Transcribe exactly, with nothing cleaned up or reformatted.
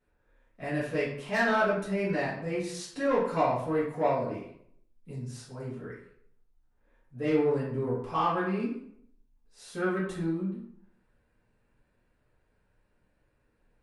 And if they cannot obtain that, they still call for equality in slavery. They will endure poverty, servitude,